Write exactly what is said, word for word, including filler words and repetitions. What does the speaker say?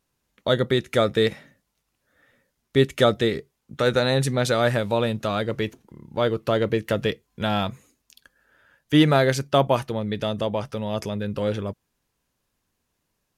aika pitkälti, pitkälti tai tämän ensimmäisen aiheen valintaan aika pit, vaikuttaa aika pitkälti nämä viimeaikaiset tapahtumat, mitä on tapahtunut Atlantin toisella.